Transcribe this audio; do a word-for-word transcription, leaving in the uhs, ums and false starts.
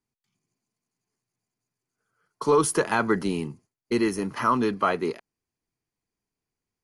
Close to Aberdeen, it is impounded by the